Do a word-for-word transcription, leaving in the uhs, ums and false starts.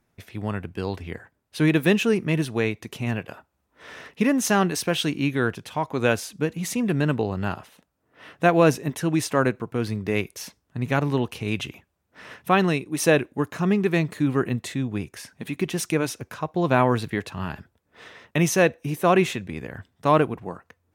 if he wanted to build here. So he'd eventually made his way to Canada. He didn't sound especially eager to talk with us, but he seemed amenable enough. That was until we started proposing dates, and he got a little cagey. Finally, we said, we're coming to Vancouver in two weeks, if you could just give us a couple of hours of your time. And he said he thought he should be there, thought it would work.